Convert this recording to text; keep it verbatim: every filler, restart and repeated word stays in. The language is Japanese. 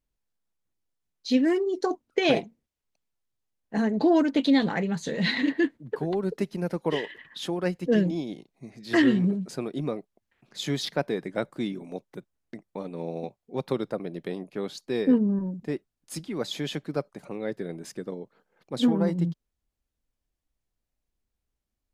自分にとっはて、い。あ、ゴール的なのあります？ゴール的なところ、将来的うん。に自分、その今、修士課程で学位を持って、あの、を取るために勉強しうて、ん。で、次は就職だって考えてるんですけど、まあ、う将来的ん。